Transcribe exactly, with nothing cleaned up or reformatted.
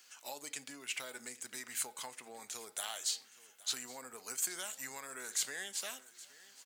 all they can do is try to make the baby feel comfortable until it dies. So you want her to live through that? You want her to experience that?